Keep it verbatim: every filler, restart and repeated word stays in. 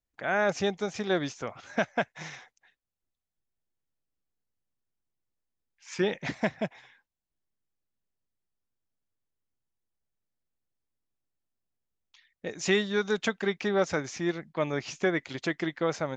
Ah, sí, entonces sí lo he visto. Sí. Eh, sí, yo de hecho creí que ibas a decir, cuando dijiste de cliché, creí que ibas a